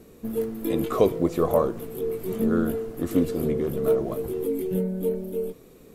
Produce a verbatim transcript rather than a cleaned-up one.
and cook with your heart. Your, your food's going to be good no matter what.